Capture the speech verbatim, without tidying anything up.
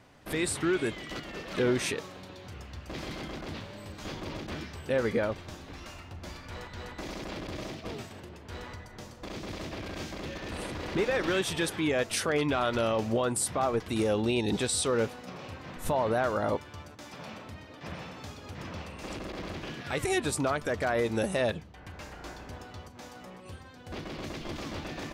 Face through the... Oh, shit. There we go. Maybe I really should just be uh, trained on uh, one spot with the uh, lean and just sort of follow that route. I think I just knocked that guy in the head.